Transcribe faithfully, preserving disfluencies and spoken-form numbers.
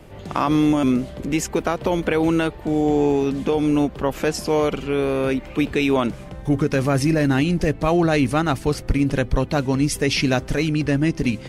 Am discutat-o împreună cu domnul profesor Puică Ion. Cu câteva zile înainte, Paula Ivan a fost printre protagoniste și la trei mii de metri.